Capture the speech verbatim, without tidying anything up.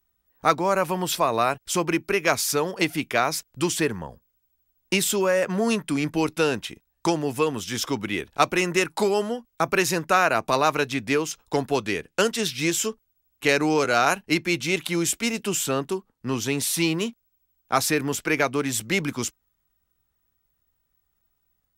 Agora vamos falar sobre pregação eficaz do sermão. Isso é muito importante. Como vamos descobrir? Aprender como apresentar a palavra de Deus com poder. Antes disso, quero orar e pedir que o Espírito Santo nos ensine a sermos pregadores bíblicos